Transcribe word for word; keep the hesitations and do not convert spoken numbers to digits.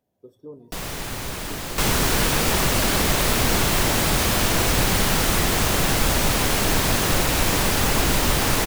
Los clones.